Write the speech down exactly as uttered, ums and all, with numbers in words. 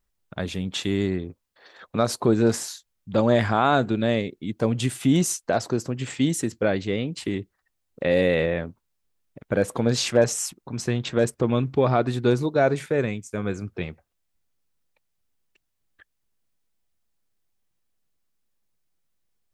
A gente, quando as coisas dão errado, né, e tão difíceis, as coisas tão difíceis pra gente, é, parece como se estivesse, como se a gente estivesse tomando porrada de dois lugares diferentes, né, ao mesmo tempo.